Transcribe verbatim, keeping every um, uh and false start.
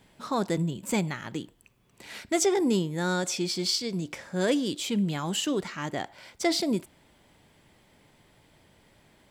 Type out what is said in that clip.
后的你在哪里？那这个你呢，其实是你可以去描述它的，这是你